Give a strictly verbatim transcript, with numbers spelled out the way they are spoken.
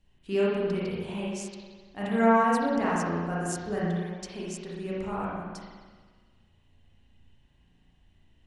He opened it in haste, and her eyes were dazzled by the splendor and taste of the apartment.